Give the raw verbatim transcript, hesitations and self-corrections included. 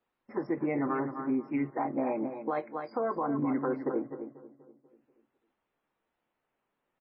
Because of universities use that name, like Sorbonne University.